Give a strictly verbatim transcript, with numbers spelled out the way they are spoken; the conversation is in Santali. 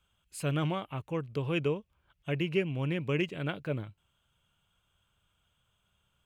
ᱥᱟᱱᱟᱢᱟᱜ ᱟᱠᱚᱴ ᱫᱚᱦᱚᱭ ᱫᱚ ᱟᱹᱰᱤᱜᱮ ᱢᱚᱱᱮ ᱵᱟᱹᱲᱤᱡ ᱟᱱᱟᱜ ᱠᱟᱱᱟ ᱾